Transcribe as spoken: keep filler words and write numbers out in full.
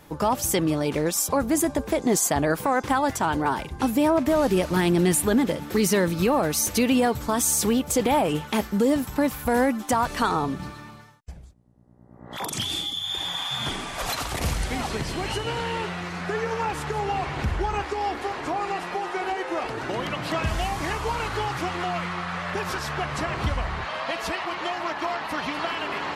golf simulators, or visit the fitness center for a Peloton ride. Availability at Langham is limited. Reserve your Studio Plus suite today at live preferred dot com. Beasley switching in! The U S go up! What a goal from Carlos Bocanegra! Lloyd will try a long hit. What a goal from Lloyd! This is spectacular. It's hit with no regard for humanity.